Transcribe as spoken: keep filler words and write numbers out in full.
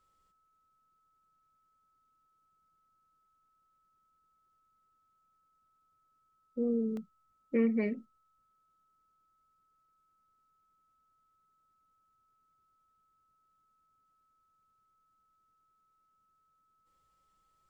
Hum, uhum.